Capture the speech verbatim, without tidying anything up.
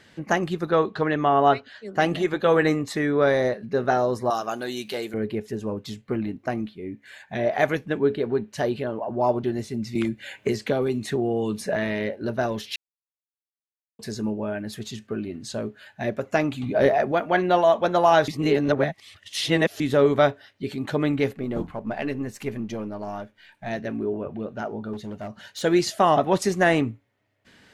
Thank you for go, coming in, Marlon. Thank you, Thank you for going into uh, the Vels live. I know you gave her a gift as well, which is brilliant. Thank you. Uh, everything that we're, we're taking while we're doing this interview is going towards uh, Lavelle's autism awareness, which is brilliant. So, uh, but thank you. Uh, when, when the when the live's near and the interview's over, you can come and give me, no problem. Anything that's given during the live, uh, then we'll, we'll that will go to Lavelle. So he's five. What's his name?